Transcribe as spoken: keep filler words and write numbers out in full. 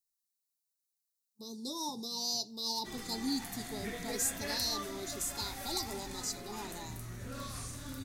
Ma no, ma è, ma è apocalittico, è un po' estremo, ci sta. Poi la colonna sonora.